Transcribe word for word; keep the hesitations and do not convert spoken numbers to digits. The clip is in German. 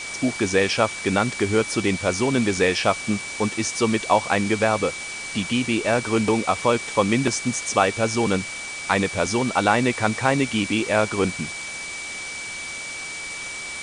Buchgesellschaft genannt, gehört zu den Personengesellschaften und ist somit auch ein Gewerbe. Die GbR-Gründung erfolgt von mindestens zwei Personen. Eine Person alleine kann keine GbR gründen.